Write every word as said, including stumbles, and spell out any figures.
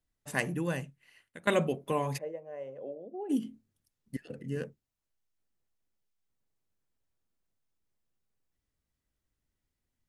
ใส่ด้วยแล้วก็ระบบกรองใช้ยังไงโอ้ยเยอะเยอะ